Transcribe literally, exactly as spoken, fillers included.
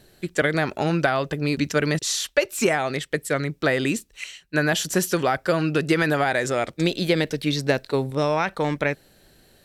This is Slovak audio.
ktoré nám on dal, tak my vytvoríme špeciálny, špeciálny playlist na našu cestu vlakom do Demenová rezort. My ideme totiž s Datkou vlakom pred